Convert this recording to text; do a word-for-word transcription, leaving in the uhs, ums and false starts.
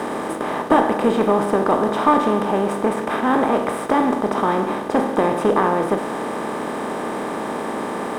But because you've also got the charging case, this can extend the time to thirty hours of